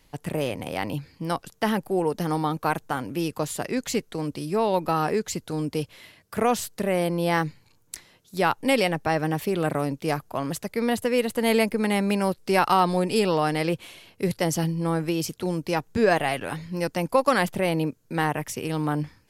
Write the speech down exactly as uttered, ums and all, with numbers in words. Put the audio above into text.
treenejäni. No tähän kuuluu tähän omaan karttaan viikossa yksi tunti joogaa, yksi tunti cross-treeniä ja neljänä päivänä fillarointia kolmekymmentäviisi neljäkymmentä minuuttia aamuin illoin, eli yhteensä noin viisi tuntia pyöräilyä. Joten kokonaistreeni määräksi ilman